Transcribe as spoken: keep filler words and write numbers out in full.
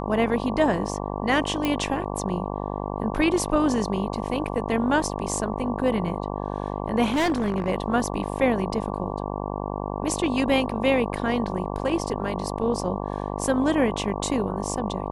Whatever he does naturally attracts me and predisposes me to think that there must be something good in it, and the handling of it must be fairly difficult. Mister Ewbank very kindly placed at my disposal some literature, too, on the subject.